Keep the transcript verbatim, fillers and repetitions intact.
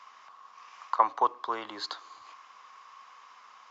компот плейлист